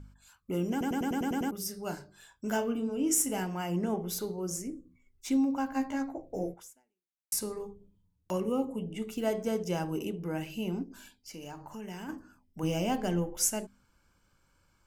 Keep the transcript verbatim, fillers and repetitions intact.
lwennakuzibwa nga buli muyisiraamu alina obusobozi kimukakatako okusala ebisolo olw'okujjukira jjajjaabwe Ibrahim kye yakola bwe yayagala okusala